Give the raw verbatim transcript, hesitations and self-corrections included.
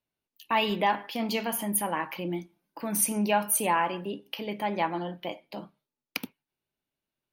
Aida piangeva senza lacrime, con singhiozzi aridi che le tagliavano il petto.